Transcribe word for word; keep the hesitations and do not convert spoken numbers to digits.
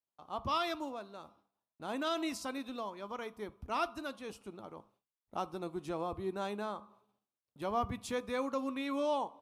అపాయము వల్ల నాయనా నీ సన్నిధిలో ఎవరైతే ప్రార్థన చేస్తున్నారో ప్రార్థనకు జవాబు నాయనా, జవాబిచ్చే దేవుడవు నీవు.